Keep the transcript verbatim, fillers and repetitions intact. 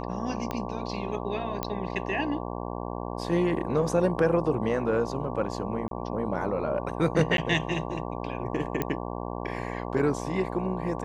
Oh, Sleeping Dogs, si yo lo jugaba, es como el G T A, ¿no? Sí, no salen perros durmiendo, eso me pareció muy, muy malo, la verdad. Claro. Pero sí, es como un G T